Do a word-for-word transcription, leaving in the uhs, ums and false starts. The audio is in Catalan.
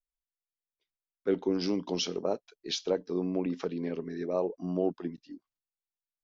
Pel conjunt conservat, es tracta d'un molí fariner medieval molt primitiu.